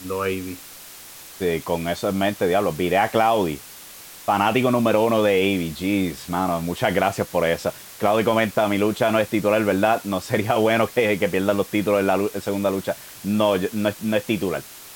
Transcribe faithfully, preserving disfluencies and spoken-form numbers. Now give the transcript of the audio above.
Lo A V. Sí, con eso en mente, diablo, viré a Claudi, fanático número uno de A V. Jeez, mano, muchas gracias por eso. Claudi comenta, mi lucha no es titular, ¿verdad? No sería bueno que, que pierdan los títulos en la, en segunda lucha. No, no es, no es titular.